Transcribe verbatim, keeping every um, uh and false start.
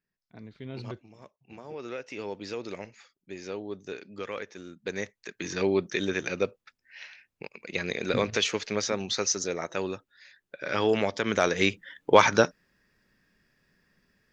يعني في ناس ما بت ما ما هو دلوقتي هو بيزود العنف، بيزود جراءة البنات، بيزود قلة الأدب. يعني لو انت شفت مثلا مسلسل زي العتاولة، آه، هو معتمد على ايه؟ واحدة